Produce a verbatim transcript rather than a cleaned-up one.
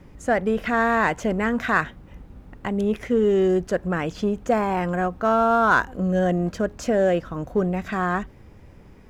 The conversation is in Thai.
สวัสดีค่ะเชิญนั่งค่ะอันนี้คือจดหมายชี้แจงแล้วก็เงินชดเชยของคุณนะคะ